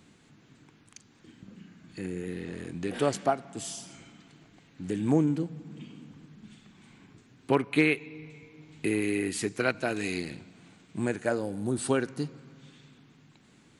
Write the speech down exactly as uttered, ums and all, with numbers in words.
eh, de todas partes del mundo, porque eh, se trata de un mercado muy fuerte